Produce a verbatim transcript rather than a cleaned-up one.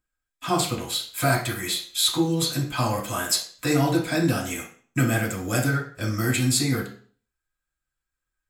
Hospitals, factories, schools, and power plants, they all depend on you, no matter the weather, emergency, or...